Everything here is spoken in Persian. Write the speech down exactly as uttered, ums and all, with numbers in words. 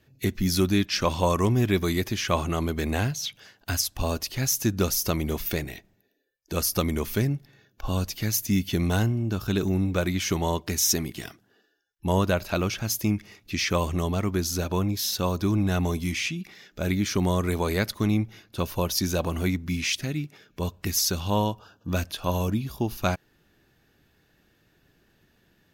اپیزود چهارم روایت شاهنامه به نثر از پادکست داستامینوفنه. داستامینوفن پادکستی که من داخل اون برای شما قصه میگم. ما در تلاش هستیم که شاهنامه رو به زبانی ساده و نمایشی برای شما روایت کنیم تا فارسی زبانهای بیشتری با قصه ها و تاریخ و فر...